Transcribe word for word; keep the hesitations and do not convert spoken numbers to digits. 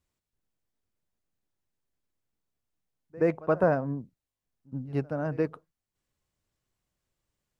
देख पता है, हम, जितना देख,